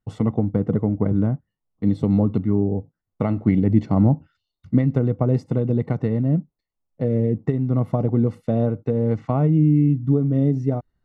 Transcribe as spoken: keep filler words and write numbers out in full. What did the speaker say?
possono competere con quelle, quindi sono molto più tranquille, diciamo, mentre le palestre delle catene eh, tendono a fare quelle offerte, fai due mesi a